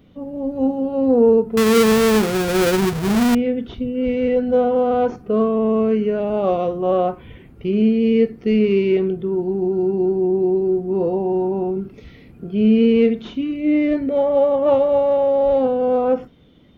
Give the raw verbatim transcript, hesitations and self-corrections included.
О, дівчина стояла під тим дубом. Дівчина